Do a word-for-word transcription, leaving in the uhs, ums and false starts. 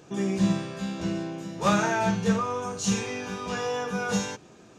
Me, why don't you ever